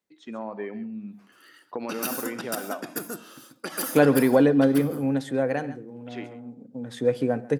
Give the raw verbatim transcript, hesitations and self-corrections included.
sino de un como de una provincia de al lado. Claro, pero igual Madrid es una ciudad grande, una, sí. una ciudad gigantesca.